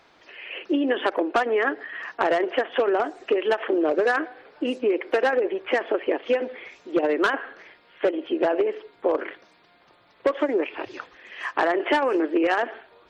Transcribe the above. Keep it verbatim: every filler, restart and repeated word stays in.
Y nos acompaña Arantxa Sola, que es la fundadora y directora de dicha asociación, y además felicidades por, por su aniversario. Arantxa, buenos días.